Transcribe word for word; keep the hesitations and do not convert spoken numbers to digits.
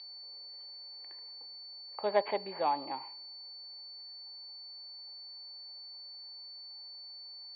Cosa c'è bisogno?